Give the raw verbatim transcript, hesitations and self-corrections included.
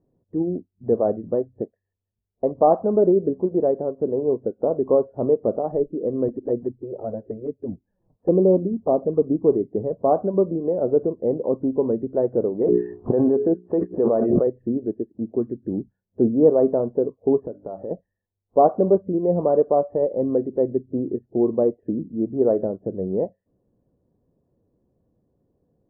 Two divided by six. And part number A बिल्कुल भी right answer नहीं हो सकता बिकॉज हमें पता है कि एन मल्टीप्लाइड विद पी आना चाहिए to. Similarly part number B को देखते हैं। पार्ट नंबर बी में अगर तुम एन और पी को मल्टीप्लाई करोगे then this is six divided by three which is equal to to, तो ये राइट आंसर हो सकता है। पार्ट नंबर सी में हमारे पास है N multiplied with P is four by three, ये भी राइट आंसर नहीं है।